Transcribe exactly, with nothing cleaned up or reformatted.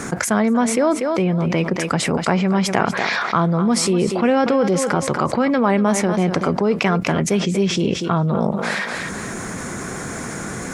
たくさんありますよっていうのでいくつか紹介しました。あのもしこれはどうですかとか、こういうのもありますよねとか、ご意見あったらぜひぜひあの